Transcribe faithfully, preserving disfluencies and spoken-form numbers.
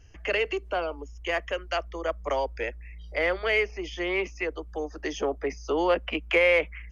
acreditamos que a candidatura própria é uma exigência do povo de João Pessoa, que quer